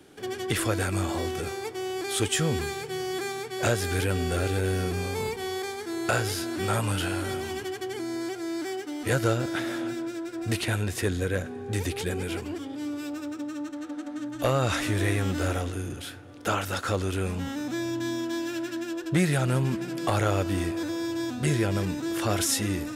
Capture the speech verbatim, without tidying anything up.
ifademi aldı. Suçum az birimlerim, az namırım. Ya da dikenli tellere didiklenirim. Ah yüreğim daralır, darda kalırım. Bir yanım Arabi, bir yanım Farsi.